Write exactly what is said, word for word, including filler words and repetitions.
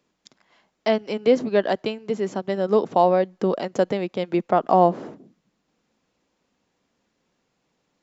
and in this regard I think this is something to look forward to and something we can be proud of